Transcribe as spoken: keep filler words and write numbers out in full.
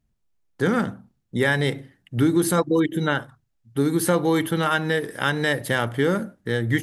Değil mi? Yani duygusal boyutuna duygusal boyutuna anne anne şey yapıyor, e, güç